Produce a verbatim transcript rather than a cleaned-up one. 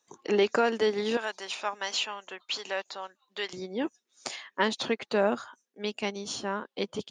L'école délivre des formations de pilotes de ligne, instructeurs, mécaniciens et techniciens.